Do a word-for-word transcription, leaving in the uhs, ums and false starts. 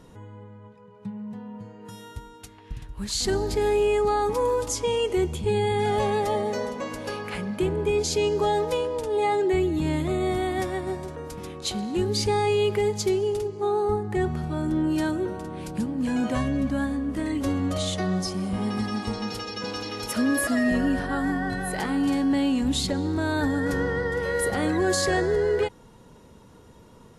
我守着一望无际的天，看点点星光明亮的眼，只留下一个寂寞的朋友，拥有短短的一瞬间。从此以后再也没有什么在我身边。